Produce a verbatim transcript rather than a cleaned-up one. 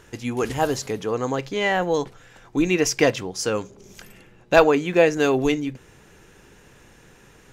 that you wouldn't have a schedule. And I'm like, yeah, well, we need a schedule. So that way you guys know when you